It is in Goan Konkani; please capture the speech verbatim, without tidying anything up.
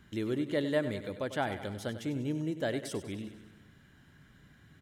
डिलिव्हरी केल्ल्या मेकअपाच्या आयटम्सांची निमणी तारीख सोंपिल्ली.